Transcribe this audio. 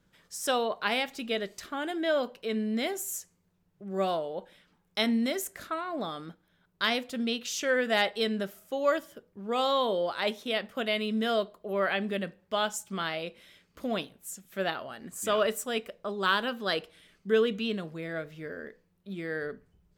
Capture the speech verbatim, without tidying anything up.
So I have to get a ton of milk in this row, and this column, I have to make sure that in the fourth row, I can't put any milk or I'm going to bust my points for that one. So yeah. It's like a lot of like really being aware of your your